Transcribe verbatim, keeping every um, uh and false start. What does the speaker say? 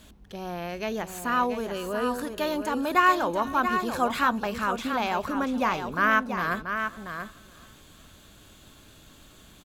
แกแกอย่าเศร้าไปเลยเว้ยคือแกยังจำไม่ได้หรอว่าความผิดที่เขาทำไปคราวที่แล้วคือมันใหญ่มากนะ